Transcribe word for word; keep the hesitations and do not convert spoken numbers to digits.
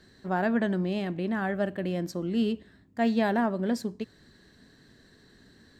வரவிடணுமே அப்படின்னு ஆழ்வார்க்கடியான் சொல்லி கையால் அவங்கள சுட்டி